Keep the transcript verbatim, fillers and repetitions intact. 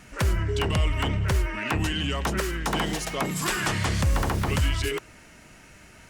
J Balvin, Willie Williams, Gangsta, Prodigy.